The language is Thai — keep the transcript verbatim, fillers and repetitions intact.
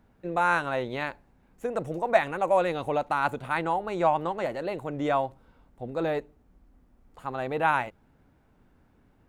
บ้างอะไรอย่างเงี้ยซึ่งแต่ผมก็แบ่งนั้นเราก็เล่นกันคนละตาสุดท้ายน้องไม่ยอมน้องก็อยากจะเล่นคนเดียวผมก็เลยทำอะไรไม่ได้